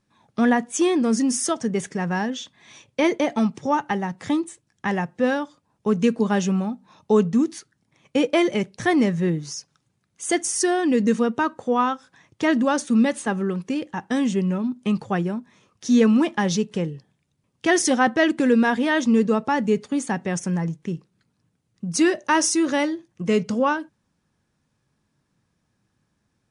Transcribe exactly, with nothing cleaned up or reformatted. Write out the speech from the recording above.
On la tient dans une sorte d'esclavage. Elle est en proie à la crainte, à la peur, au découragement, au doute, et elle est très nerveuse. Cette sœur ne devrait pas croire qu'elle doit soumettre sa volonté à un jeune homme incroyant qui est moins âgé qu'elle. Qu'elle se rappelle que le mariage ne doit pas détruire sa personnalité. Dieu a sur elle des droits